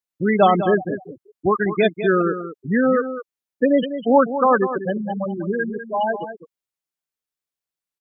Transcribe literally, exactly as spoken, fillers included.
read on business. We're going to get your year finished or started, depending on when you hear this slide.